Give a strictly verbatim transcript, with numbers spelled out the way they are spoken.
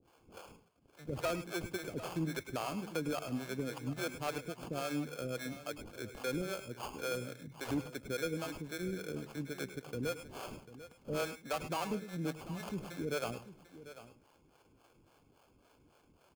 Dann ist es als Studie geplant, weil wir an dieser Tageszahlen als Quelle, als höchste Quelle, wenn man so will, unterste Quelle, das waren die Motive für ihre Reise.